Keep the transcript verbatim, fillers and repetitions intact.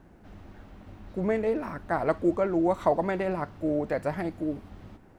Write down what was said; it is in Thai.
กูไม่ได้รักอะแล้วกูก็รู้ว่าเขาก็ไม่ได้รักกูแต่จะให้กู